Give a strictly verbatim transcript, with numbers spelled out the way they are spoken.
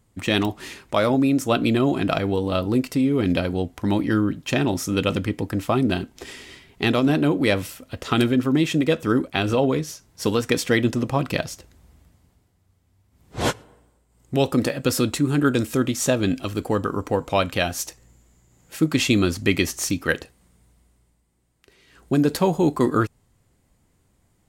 channel, by all means let me know and I will uh, link to you and I will promote your channel so that other people can find that. And on that note, we have a ton of information to get through, as always, so let's get straight into the podcast. Welcome to episode two hundred thirty-seven of the Corbett Report podcast, Fukushima's Biggest Secret. When the Tohoku Earth